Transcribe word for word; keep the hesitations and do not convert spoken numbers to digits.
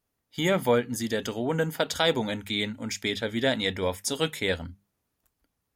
Hier wollten sie der drohenden Vertreibung entgehen und später wieder in ihr Dorf zurückkehren.